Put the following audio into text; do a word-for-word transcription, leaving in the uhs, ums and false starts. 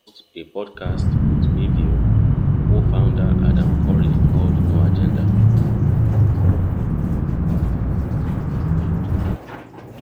a podcast with Mayville co-founder Adam Corey called No Agenda.